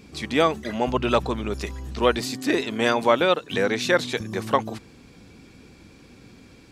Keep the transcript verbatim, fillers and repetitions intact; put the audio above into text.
étudiants ou membres de la communauté. Droit de cité met en valeur les recherches des francophones.